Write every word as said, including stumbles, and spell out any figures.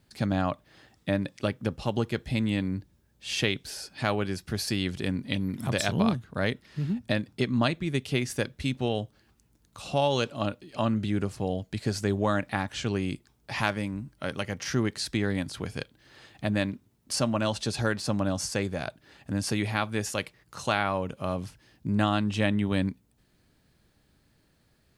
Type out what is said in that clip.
come out, and like the public opinion shapes how it is perceived in, in the epoch, right? Mm-hmm. And it might be the case that people call it un- unbeautiful because they weren't actually having a, like a true experience with it. And then someone else just heard someone else say that. And then so you have this like cloud of non-genuine